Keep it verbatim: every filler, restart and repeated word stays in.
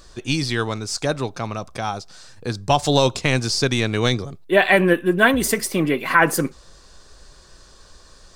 easier when the schedule coming up, guys, is Buffalo, Kansas City, and New England. Yeah, and the, the ninety-six team, Jake, had some